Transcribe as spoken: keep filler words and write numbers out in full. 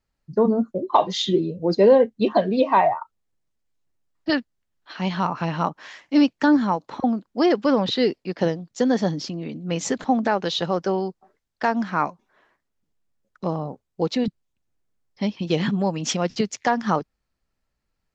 你都能很好的适应，我觉得你很厉害呀。这还好还好，因为刚好碰，我也不懂是有可能真的是很幸运，每次碰到的时候都刚好，呃，我就哎也很莫名其妙，就刚好